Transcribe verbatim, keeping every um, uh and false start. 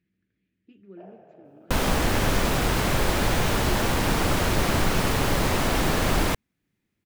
It will look for us.